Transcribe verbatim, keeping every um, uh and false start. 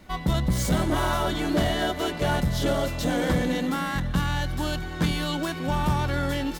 But somehow you never got your turn, and my eyes would fill with water and